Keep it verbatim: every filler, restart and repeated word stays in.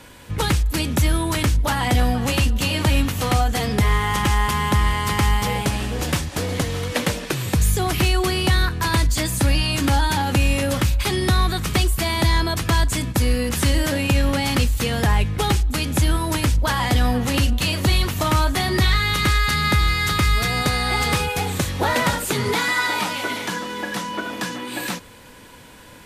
What we doing? Why don't we give in for the night? So here we are, I just dream of you and all the things that I'm about to do to you. And if you like what we doing, why don't we give in for the night? Well, tonight.